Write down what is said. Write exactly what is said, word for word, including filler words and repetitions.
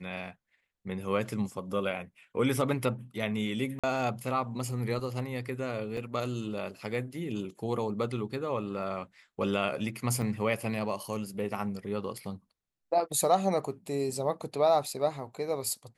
من هواياتي المفضلة يعني. قول لي، طب انت ب- يعني ليك بقى بتلعب مثلا رياضة تانية كده غير بقى ال- الحاجات دي، الكورة والبادل وكده، ولا ولا ليك مثلا هواية تانية بقى خالص بعيد عن الرياضة أصلا؟ لا بصراحة أنا كنت زمان كنت بلعب سباحة وكده، بس